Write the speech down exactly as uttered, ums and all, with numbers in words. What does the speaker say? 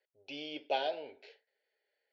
Die Bank.